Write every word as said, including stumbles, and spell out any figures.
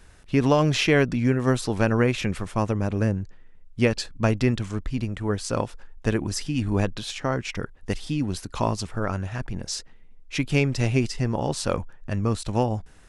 He had long shared the universal veneration for Father Madeleine, yet, by dint of repeating to herself that it was he who had discharged her, that he was the cause of her unhappiness, she came to hate him also, and most of all,